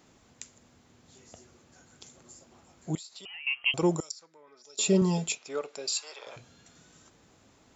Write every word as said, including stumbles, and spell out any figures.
устинья подруга особого назначения, четвертая серия.